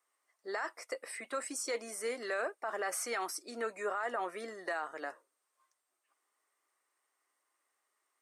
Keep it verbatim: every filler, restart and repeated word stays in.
L'acte fut officialisé le par la séance inaugurale en ville d'Arles.